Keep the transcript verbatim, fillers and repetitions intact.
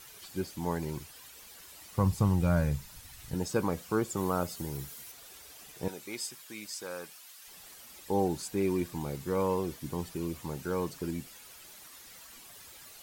this morning from some guy, and it said my first and last name, and it basically said, oh, stay away from my girl. If you don't stay away from my girl, it's gonna be